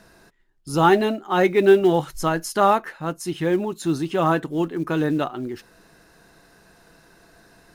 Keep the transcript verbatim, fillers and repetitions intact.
Seinen eigenen Hochzeitstag hat sich Helmut zur Sicherheit rot im Kalender angestrichen.